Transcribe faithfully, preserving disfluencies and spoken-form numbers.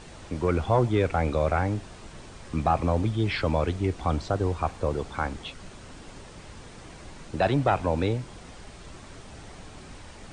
گلهای رنگارنگ، برنامه شماره پانصد و هفتاد و پنج. در این برنامه